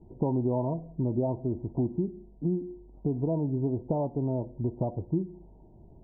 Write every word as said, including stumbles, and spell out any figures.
сто милиона, надявам се да се случи, и след време ги завещавате на децата си.